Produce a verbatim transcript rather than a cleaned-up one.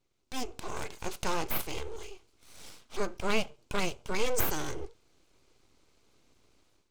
Be part of God's family. Her great great grandson